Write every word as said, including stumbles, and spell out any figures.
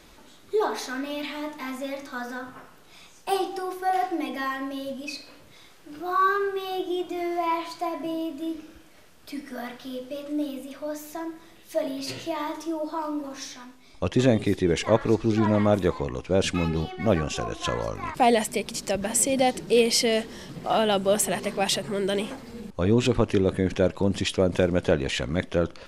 Lassan érhet ezért haza. Egy tó fölött megáll mégis. Van még idő este bédig. Tükörképét nézi hosszan, föl is kiált jó hangosan. A tizenkét éves Apró Kruzsina már gyakorlott versmondó, nagyon szeret szavalni. Fejleszti egy kicsit a beszédet, és alapból szeretek verset mondani. A József Attila Könyvtár Koncz István terme teljesen megtelt,